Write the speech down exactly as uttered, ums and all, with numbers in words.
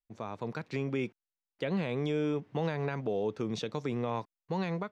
và phong cách riêng biệt. Chẳng hạn như món ăn Nam Bộ thường sẽ có vị ngọt, món ăn Bắc